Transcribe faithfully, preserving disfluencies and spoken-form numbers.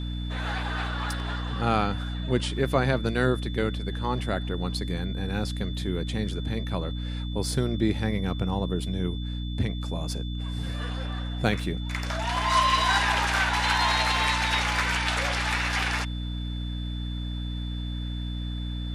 Uh, which, if I have the nerve to go to the contractor once again and ask him to uh, change the paint color, will soon be hanging up in Oliver's new pink closet. Thank you.